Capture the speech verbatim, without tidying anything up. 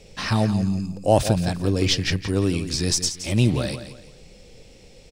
how often that relationship really exists anyway.